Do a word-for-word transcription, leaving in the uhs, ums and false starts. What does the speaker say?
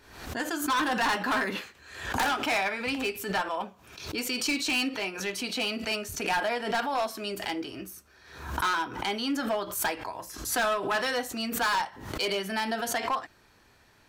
This is not a bad card. I don't care. Everybody hates the devil. You see two chained things or two chained things together. The devil also means endings. Um, endings of old cycles. So whether this means that it is an end of a cycle,